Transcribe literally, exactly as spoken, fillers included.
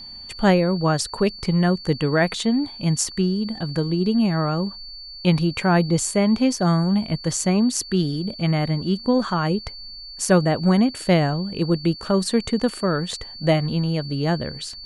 Each player was quick to note the direction and speed of the leading arrow, and he tried to send his own at the same speed and at an equal height, so that when it fell, it would be closer to the first than any of the others.